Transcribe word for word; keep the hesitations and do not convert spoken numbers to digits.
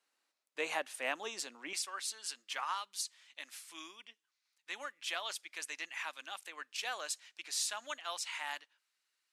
They had families and resources and jobs and food. They weren't jealous because they didn't have enough. They were jealous because someone else had